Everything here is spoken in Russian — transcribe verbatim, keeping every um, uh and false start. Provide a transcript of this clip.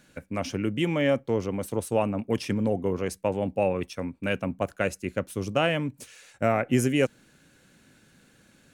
Наши любимые, тоже мы с Русланом очень много уже и с Павлом Павловичем на этом подкасте их обсуждаем. А, известно